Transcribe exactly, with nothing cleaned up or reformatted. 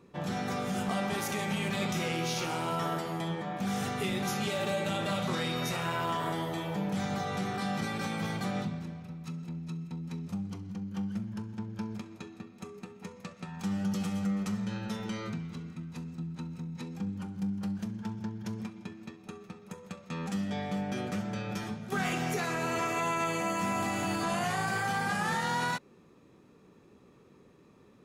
A miscommunication, it's yet another breakdown.